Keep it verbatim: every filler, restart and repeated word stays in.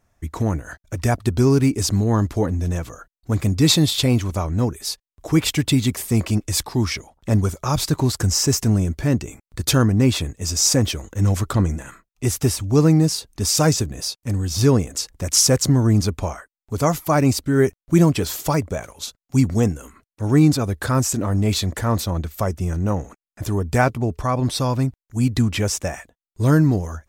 Corner. Adaptability is more important than ever. When conditions change without notice, quick strategic thinking is crucial. And with obstacles consistently impending, determination is essential in overcoming them. It's this willingness, decisiveness, and resilience that sets Marines apart. With our fighting spirit, we don't just fight battles, we win them. Marines are the constant our nation counts on to fight the unknown. And through adaptable problem solving, we do just that. Learn more